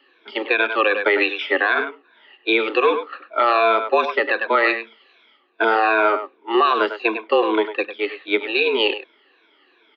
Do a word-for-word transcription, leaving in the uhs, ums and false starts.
температурой по вечерам. И вдруг э, после такой э, малосимптомных таких явлений